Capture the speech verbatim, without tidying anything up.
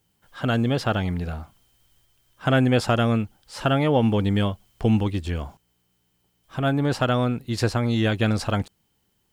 하나님의 사랑입니다. 하나님의 사랑은 사랑의 원본이며 본보기지요. 하나님의 사랑은 이 세상이 이야기하는 사랑,